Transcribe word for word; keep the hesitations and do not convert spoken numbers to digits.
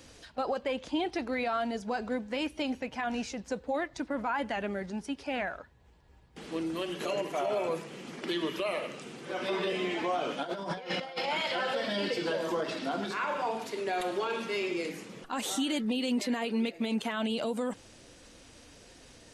But what they can't agree on is what group they think the county should support to provide that emergency care. When, when you called forward, he was there. I don't have, I can't answer that question. I'm just... I want to know one thing is... A heated meeting tonight in McMinn County over